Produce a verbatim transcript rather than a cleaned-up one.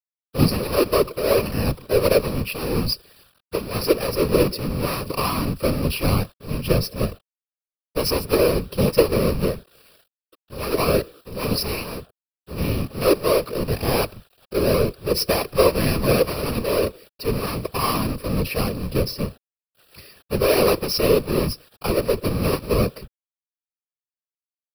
those are the book or whatever you choose. But use it as a way to move on from the shot you just hit. This is the key takeaway here. You are using the notebook or the app or the stat program, whatever you want to do, to move on from the shot you just hit. The way I like to say it is, I would let the notebook